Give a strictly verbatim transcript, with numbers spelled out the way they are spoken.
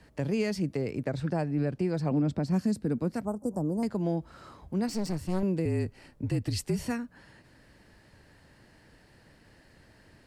te ríes y te, y te resulta divertidos algunos pasajes, pero por otra parte también hay como una sensación de, de tristeza